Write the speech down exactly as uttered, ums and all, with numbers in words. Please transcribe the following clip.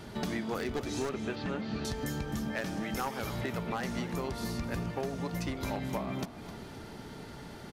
We were able to grow the business, and we now have a fleet of nine vehicles and a whole good team of uh,